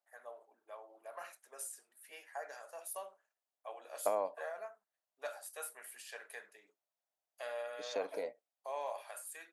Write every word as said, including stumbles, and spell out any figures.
يعني لو لو لمحت بس ان في حاجه هتحصل او الاسهم اه تعلى، لا هستثمر في الشركات دي. اه الشركات اه حسيت